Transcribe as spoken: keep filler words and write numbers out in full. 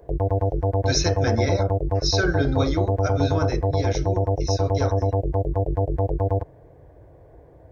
De cette manière, seul le noyau a besoin d'être mis à jour et sauvegardé.